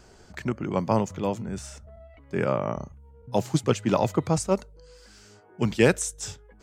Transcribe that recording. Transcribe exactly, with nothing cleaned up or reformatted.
Knüppel über den Bahnhof gelaufen ist, der auf Fußballspieler aufgepasst hat. Und jetzt